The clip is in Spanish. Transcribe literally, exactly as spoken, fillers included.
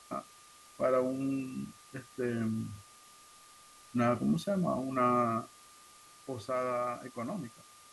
para un, este, una, ¿cómo se llama? Una posada económica.